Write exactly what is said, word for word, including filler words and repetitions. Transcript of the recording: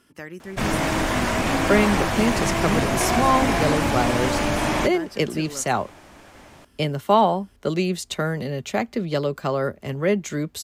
thirty-three percent. Spring, the plant is covered in small yellow flowers. Then it leaves out. In the fall, the leaves turn an attractive yellow color and red drupes